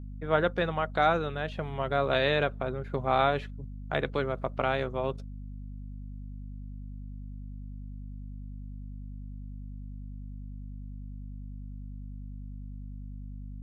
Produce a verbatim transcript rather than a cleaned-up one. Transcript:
E vale a pena uma casa, né? Chama uma galera, faz um churrasco, aí depois vai pra praia, volta.